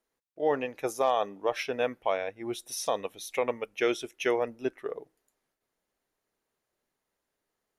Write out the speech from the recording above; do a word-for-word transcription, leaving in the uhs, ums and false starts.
Born in Kazan, Russian Empire, he was the son of astronomer Joseph Johann Littrow.